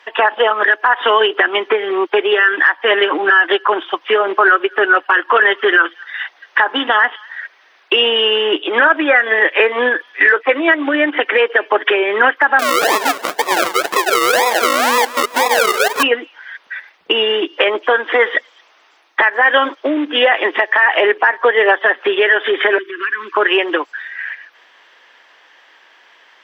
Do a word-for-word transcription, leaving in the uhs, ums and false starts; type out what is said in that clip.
que hacer un repaso y también querían hacerle una reconstrucción, por lo visto, en los balcones de las cabinas. Y no habían, en, lo tenían muy en secreto porque no estaban y entonces tardaron un día en sacar el barco de los astilleros y se lo llevaron corriendo.